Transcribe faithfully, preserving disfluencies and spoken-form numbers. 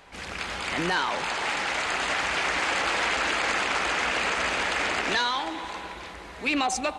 And now, now we must look